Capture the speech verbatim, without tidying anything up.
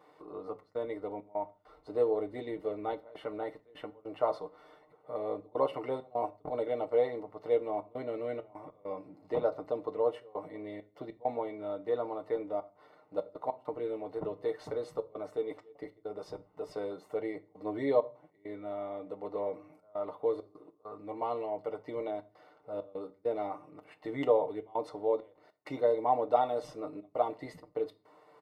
zaposlenih, da bomo zadevo uredili v najkrajšem, najhitrejšem možnem času. Dolgoročno gledano, tako ne gre naprej in bo potrebno nujno, nujno delati na tem področju in tudi bomo in delamo na tem, da, da končno pridemo do teh sredstev v naslednjih letih, da, da, se, da se stvari obnovijo in da bodo lahko normalno operativne glede na število odjemalcev vode, ki ga imamo danes napram tistim pred